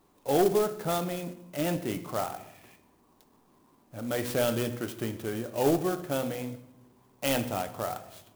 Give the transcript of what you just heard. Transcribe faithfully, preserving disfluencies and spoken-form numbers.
Overcoming Antichrist. That may sound interesting to you. Overcoming Antichrist.